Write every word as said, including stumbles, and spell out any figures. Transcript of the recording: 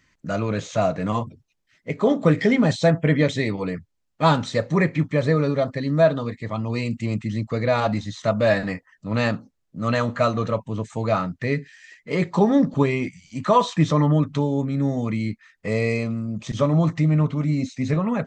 da loro estate, no? E comunque il clima è sempre piacevole, anzi è pure più piacevole durante l'inverno perché fanno venti venticinque gradi, si sta bene, non è, non è un caldo troppo soffocante e comunque i costi sono molto minori, ehm, ci sono molti meno turisti, secondo me